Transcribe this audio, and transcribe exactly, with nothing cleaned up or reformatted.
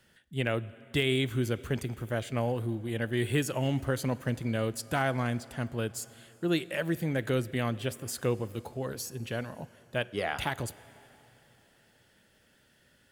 You know, Dave, who's a printing professional who we interview, his own personal printing notes, die lines, templates, really everything that goes beyond just the scope of the course in general that yeah. tackles.